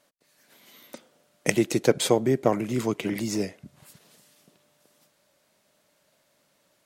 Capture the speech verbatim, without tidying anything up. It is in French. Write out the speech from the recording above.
Elle était absorbée par le livre qu'elle lisait.